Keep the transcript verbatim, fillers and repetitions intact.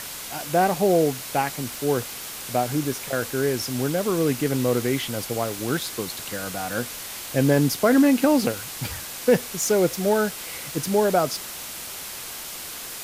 uh, that whole back and forth about who this character is, and we're never really given motivation as to why we're supposed to care about her. And then Spider-Man kills her. So it's more, it's more about